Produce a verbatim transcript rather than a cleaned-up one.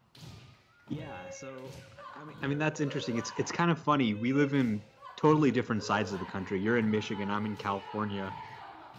Yeah, so I mean, I mean that's interesting. It's it's kind of funny. We live in totally different sides of the country. You're in Michigan, I'm in California.